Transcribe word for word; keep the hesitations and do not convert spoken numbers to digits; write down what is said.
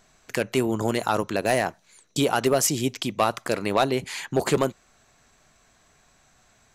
करते हुए उन्होंने आरोप लगाया कि आदिवासी हित की बात करने वाले मुख्यमंत्री